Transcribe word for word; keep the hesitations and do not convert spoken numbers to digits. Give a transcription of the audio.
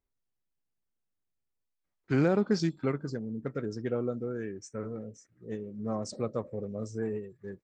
Claro que sí, claro que sí. A mí me encantaría seguir hablando de estas eh, nuevas plataformas de, de